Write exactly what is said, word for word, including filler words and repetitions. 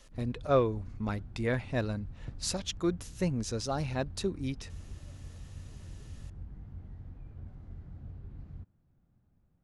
And oh, my dear Helen, such good things as I had to eat!